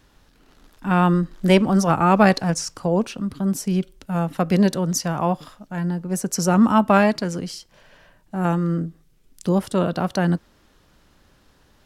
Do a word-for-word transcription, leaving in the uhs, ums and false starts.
Ähm, neben unserer Arbeit als Coach im Prinzip äh, verbindet uns ja auch eine gewisse Zusammenarbeit. Also ich ähm, durfte oder darf da eine